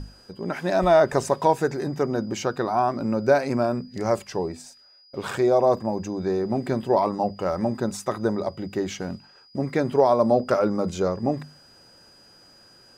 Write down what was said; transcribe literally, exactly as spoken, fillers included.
ونحن أنا كثقافة الإنترنت بشكل عام إنه دائما you have choice، الخيارات موجودة، ممكن تروح على الموقع، ممكن تستخدم الابليكيشن، ممكن تروح على موقع المتجر، ممكن